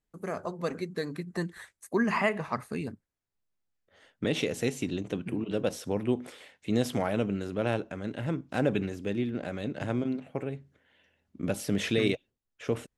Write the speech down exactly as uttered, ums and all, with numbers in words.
خبرة اكبر جدا جدا في كل حاجة حرفيا. ماشي، اساسي اللي انت بتقوله ده، بس برضو في ناس معينة بالنسبة لها الامان اهم. انا بالنسبة لي الامان اهم من الحرية، بس مش ليا. مم. شفت؟